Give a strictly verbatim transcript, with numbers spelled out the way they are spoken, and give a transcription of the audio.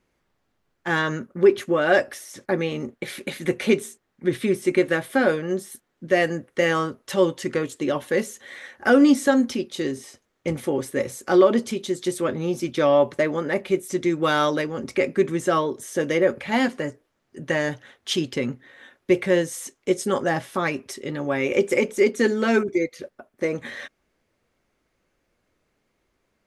um, which works. I mean, if, if the kids refuse to give their phones, then they're told to go to the office. Only some teachers enforce this. A lot of teachers just want an easy job. They want their kids to do well. They want to get good results. So they don't care if they're, they're cheating, because it's not their fight in a way. It's, it's, it's a loaded thing.